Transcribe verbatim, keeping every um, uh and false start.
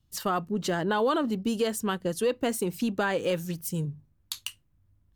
for Abuja na one of the biggest markets wey person fit buy everything.